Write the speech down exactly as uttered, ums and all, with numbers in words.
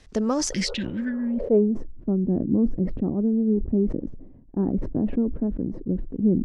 The most extraordinary things from the most extraordinary places are a special preference with him.